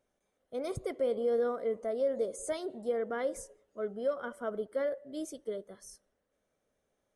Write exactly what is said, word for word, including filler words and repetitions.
En este período el taller de Saint-Gervais volvió a fabricar bicicletas.